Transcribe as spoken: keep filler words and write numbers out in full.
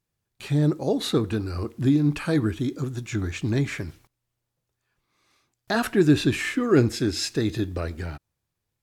can also denote the entirety of the Jewish nation. After this assurance is stated by God,